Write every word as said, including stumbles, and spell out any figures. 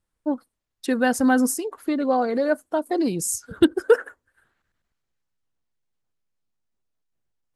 Pô, tivesse mais uns cinco filhos igual ele, eu ia estar feliz.